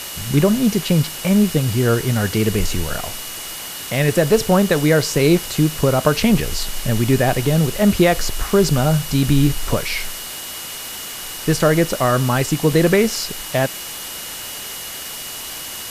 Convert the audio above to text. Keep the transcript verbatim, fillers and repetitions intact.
We don't need to change anything here in our database U R L. And it's at this point that we are safe to put up our changes. And we do that again with npx prisma db push. This targets our MySQL database at